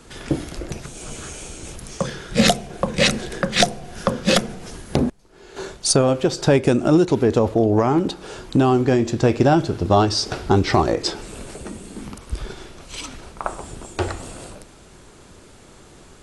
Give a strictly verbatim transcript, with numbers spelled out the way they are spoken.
So I've just taken a little bit off all round. Now I'm going to take it out of the vise and try it.